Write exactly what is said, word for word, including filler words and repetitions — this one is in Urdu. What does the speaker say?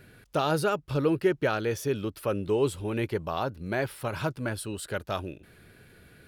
تازہ پھلوں کے پیالے سے لطف اندوز ہونے کے بعد میں فرحت محسوس کرتا ہوں۔